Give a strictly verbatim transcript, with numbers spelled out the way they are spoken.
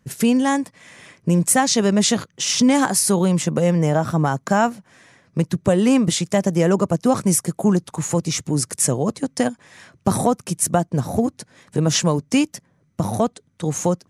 בפינלנד נמצא שבמשך שני העשורים שבהם נערך המעקב, מטופלים בשיטת הדיאלוג הפתוח נזקקו לתקופות אשפוז קצרות יותר, פחות קצבת נכות ומשמעותית, פחות תרופות